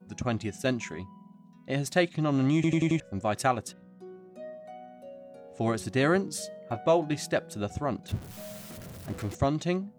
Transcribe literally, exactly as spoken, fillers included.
of the twentieth century, it has taken on a new and vitality. For its adherents have boldly stepped to the front, and confronting